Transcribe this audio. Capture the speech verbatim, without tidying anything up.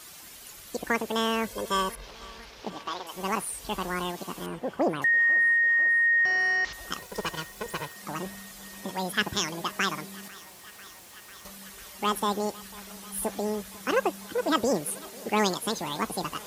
Keep the quantum for now, then test. This is exciting. There's a lot of purified water, we'll keep that for now. Ooh, queen marble. Alright, we'll keep that for now. Let's start with eleven. It weighs half a pound, and we've got five of them. Brad stag meat, silk bean. I don't know if, I don't know if we have beans growing at Sanctuary. We'll have to see about that.